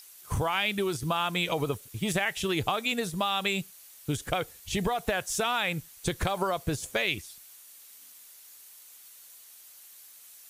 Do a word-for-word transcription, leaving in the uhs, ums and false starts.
crying to his mommy over the, he's actually hugging his mommy, who's, co- she brought that sign to cover up his face.